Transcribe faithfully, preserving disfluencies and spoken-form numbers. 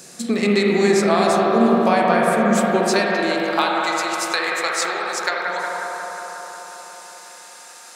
in den U S A so um bei, bei fünf Prozent liegen angesichts der Inflation. Es gab nur